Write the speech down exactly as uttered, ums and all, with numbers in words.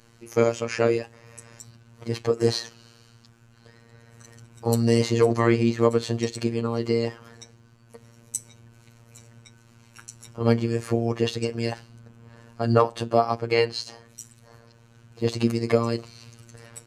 First I'll show you. Just put this on this. Is all very Heath Robertson, just to give you an idea. I might give it four just to get me a, a knot to butt up against, just to give you the guide.